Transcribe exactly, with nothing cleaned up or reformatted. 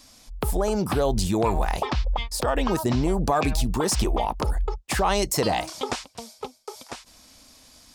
Flame grilled your way, starting with the new barbecue brisket Whopper. Try it today.